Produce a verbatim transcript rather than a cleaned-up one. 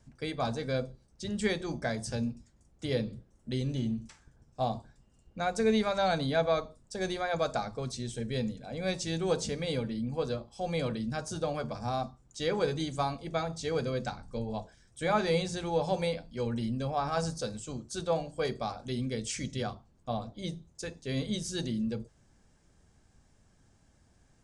可以把这个精确度改成点零零啊。那这个地方当然你要不要这个地方要不要打勾，其实随便你啦。因为其实如果前面有零或者后面有零，它自动会把它结尾的地方，一般结尾都会打勾啊。主要原因是如果后面有零的话，它是整数，自动会把零给去掉啊，抑这等于抑制零的。